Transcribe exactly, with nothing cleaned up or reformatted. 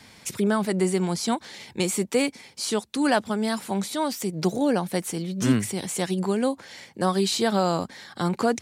exprimer en fait des émotions, mais c'était surtout la première fonction, c'est drôle en fait, c'est ludique, mmh. c'est, c'est rigolo d'enrichir euh, un code